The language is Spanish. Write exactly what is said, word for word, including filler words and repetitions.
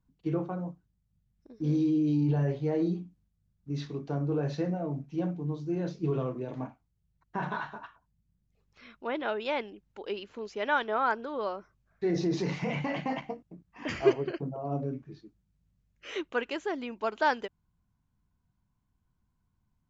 quirófano Ujú. y la dejé ahí disfrutando la escena un tiempo, unos días y la volví a armar. Bueno, bien. pu- Y funcionó, ¿no? Anduvo. Sí, sí, sí. Afortunadamente sí. Porque eso es lo importante.